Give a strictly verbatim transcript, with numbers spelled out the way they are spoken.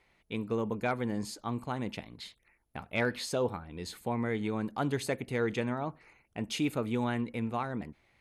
in global governance on climate change. Now, Eric Solheim is former U N Undersecretary General and Chief of U N Environment.